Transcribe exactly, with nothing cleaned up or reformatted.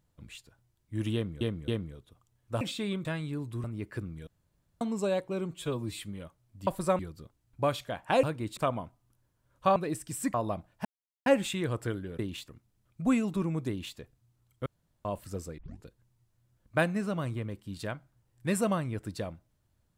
Yürüyemiyor, yemiyordu. Daha her şeyim ten yıl duran yakınmıyor. Yalnız ayaklarım çalışmıyor. Hafızam diyordu. Başka her ha geç tamam. Handa eskisi sağlam. Her, her şeyi hatırlıyorum. Değiştim. Bu yıl durumu değişti. Hafıza zayıfladı. Ben ne zaman yemek yiyeceğim? Ne zaman yatacağım?